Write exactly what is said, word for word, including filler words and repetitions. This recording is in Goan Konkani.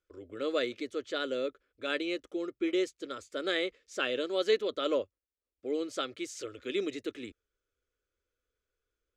रुग्णवाहिकेचो चालक गाडयेंत कोण पिडेस्त नासतनाय सायरन वाजयत वतालो, पळोवन सामकी सणकली म्हजी तकली.